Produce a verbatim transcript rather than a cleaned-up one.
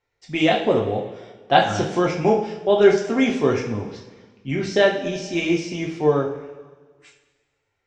To be equitable, that's the Right. first move. Well, there's three first moves. You said E C A C for